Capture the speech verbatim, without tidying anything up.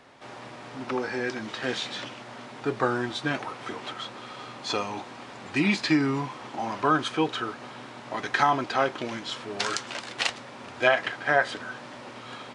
go ahead and test the Burns network filters. So these two on a Burns filter are the common tie points for that capacitor.